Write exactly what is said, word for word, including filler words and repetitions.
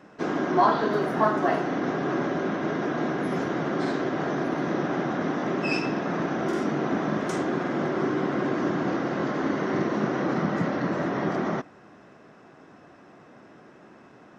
Waterloo Parkway.